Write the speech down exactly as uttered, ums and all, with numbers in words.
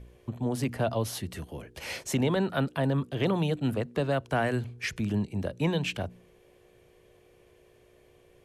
und Musiker aus Südtirol. Sie nehmen an einem renommierten Wettbewerb teil, spielen in der Innenstadt